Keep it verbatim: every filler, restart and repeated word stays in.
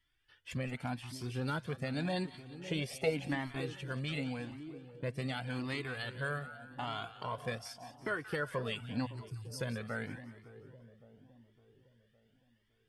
She made a conscious decision not to attend, and then she stage managed her meeting with Netanyahu later at her uh, office very carefully in order to send a very